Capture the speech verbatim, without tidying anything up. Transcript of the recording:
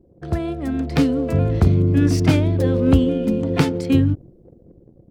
clinging to instead of me to